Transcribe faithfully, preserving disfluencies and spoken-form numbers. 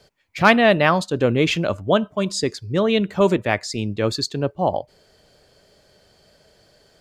China announced a donation of one point six million COVID vaccine doses to Nepal.